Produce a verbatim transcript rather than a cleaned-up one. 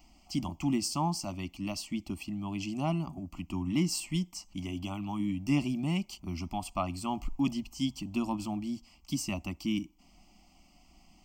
dans tous les sens avec la suite au film original, ou plutôt les suites. Il y a également eu des remakes, je pense par exemple au diptyque de Rob Zombie qui s'est attaqué